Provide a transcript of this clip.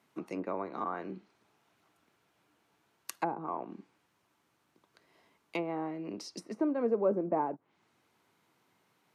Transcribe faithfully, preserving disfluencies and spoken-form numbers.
something going on at home. And sometimes it wasn't bad.